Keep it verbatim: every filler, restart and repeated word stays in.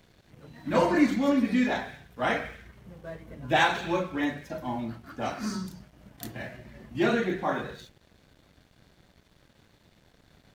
Nobody's willing to do that, right? That's what rent to own does. Okay. The other good part of this.